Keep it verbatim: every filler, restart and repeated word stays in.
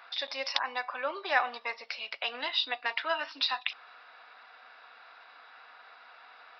studierte an der Columbia-Universität Englisch mit Naturwissenschaften.